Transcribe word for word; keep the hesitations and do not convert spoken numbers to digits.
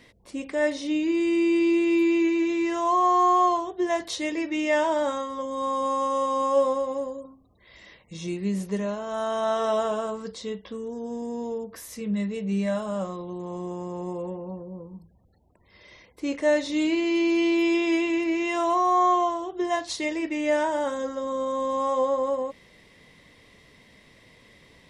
Ti oblačili bijalo, živi zdrav će tuk si me vidjalo. Ti kaži oblačili bijalo,